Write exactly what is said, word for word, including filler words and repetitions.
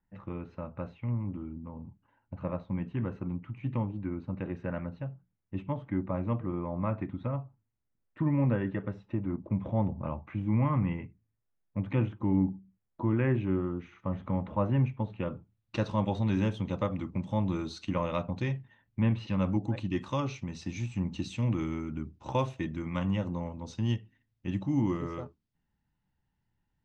Heu, sa passion de dans à travers son métier, bah, ça donne tout de suite envie de s'intéresser à la matière et je pense que, par exemple, heu, en maths et tout ça, tout le monde a les capacités de comprendre, alors plus ou moins, mais en tout cas jusqu'au collège, heu, j enfin jusqu'en troisième, je pense qu'il y a quatre-vingts des élèves sont capables de comprendre, heu, ce qui leur est raconté, même s'il y en a beaucoup Ouais. qui décrochent, mais c'est juste une question de de prof et de manière d'en d'enseigner et du coup, C'est ça. heu